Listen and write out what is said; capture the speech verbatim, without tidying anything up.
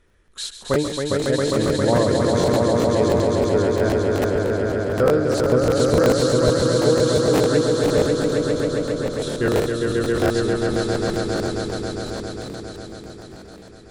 Quaint, quaint, quaint, quaint, quaint, quaint, does